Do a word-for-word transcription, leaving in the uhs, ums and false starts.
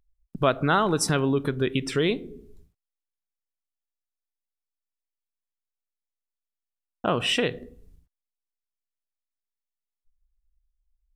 But now let's have a look at the E three. Oh shit.